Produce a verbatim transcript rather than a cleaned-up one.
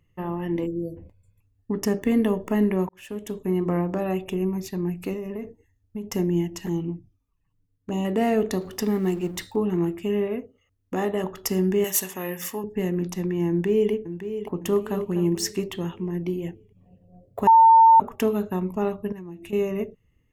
Wandegia. Utapenda upande wa kushoto kwenye barabara ya kilima cha Makerere mita mia tano. Baadaye utakutana na geti kuu la Makerere baada ya kutembea safari fupi ya mita mia mbili kutoka kwenye msikiti wa Ahmadiyya. Kwa kutoka Kampala kwenda Makerere